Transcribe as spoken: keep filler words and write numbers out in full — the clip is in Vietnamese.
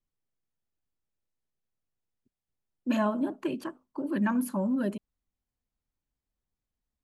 Béo nhất thì chắc cũng phải năm sáu người thì